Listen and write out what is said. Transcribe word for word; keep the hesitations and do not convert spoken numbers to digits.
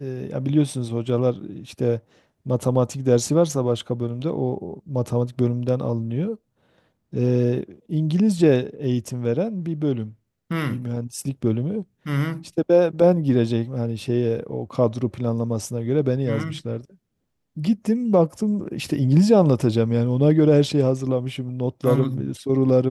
E, ya biliyorsunuz hocalar işte matematik dersi varsa başka bölümde o o matematik bölümünden alınıyor. E, İngilizce eğitim veren bir bölüm, bir Hı. mühendislik bölümü. Hı hı. İşte be- ben girecek hani şeye o kadro planlamasına göre beni Hı hı. yazmışlardı. Gittim baktım işte İngilizce anlatacağım yani ona göre her şeyi hazırlamışım notlarım, Anladım. sorularım.